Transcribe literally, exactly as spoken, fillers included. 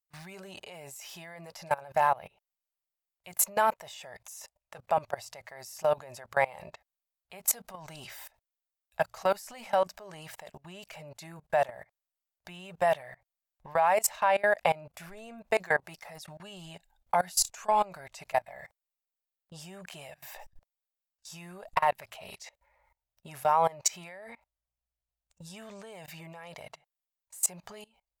really is here in the Tanana Valley. It's not the shirts, the bumper stickers, slogans, or brand. It's a belief, a closely held belief that we can do better, be better, rise higher, and dream bigger because we are stronger together. You give. You advocate. You volunteer. You live united, simply